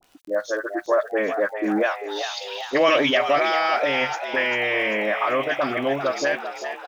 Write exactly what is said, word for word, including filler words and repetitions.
de hacer este tipo de, de actividad. Y bueno, y ya para este, algo que también me gusta hacer